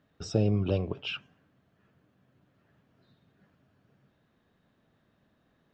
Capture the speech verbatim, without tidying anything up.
the same language.